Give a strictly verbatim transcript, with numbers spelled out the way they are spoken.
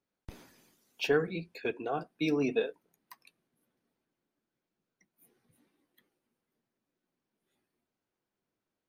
Jerry could not believe it.